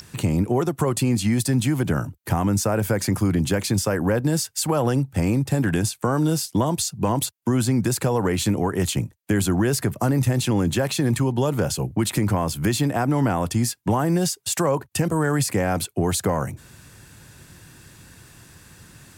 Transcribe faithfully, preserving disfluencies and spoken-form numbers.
or the proteins used in Juvederm. Common side effects include injection site redness, swelling, pain, tenderness, firmness, lumps, bumps, bruising, discoloration, or itching. There's a risk of unintentional injection into a blood vessel, which can cause vision abnormalities, blindness, stroke, temporary scabs, or scarring.